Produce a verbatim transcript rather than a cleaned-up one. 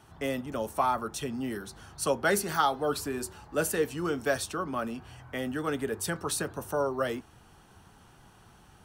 in, you know, five or ten years. So basically how it works is, let's say if you invest your money and you're going to get a ten percent preferred rate,